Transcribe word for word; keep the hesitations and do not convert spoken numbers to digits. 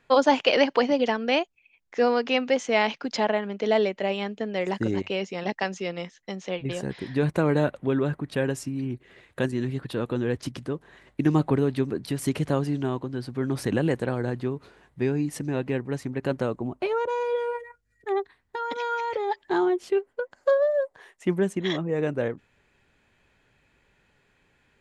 O sea, es que después de grande, como que empecé a escuchar realmente la letra y a entender las cosas Sí, que decían las canciones, en serio. exacto. Yo hasta ahora vuelvo a escuchar así canciones que escuchaba cuando era chiquito y no me acuerdo, yo, yo sé que estaba obsesionado con eso, pero no sé la letra. Ahora yo veo y se me va a quedar para siempre cantado como... Siempre así nomás voy a cantar.